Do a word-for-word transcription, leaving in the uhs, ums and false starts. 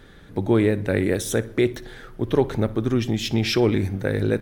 Pogoj je, da je vsaj pet otrok na podružnični šoli, da je le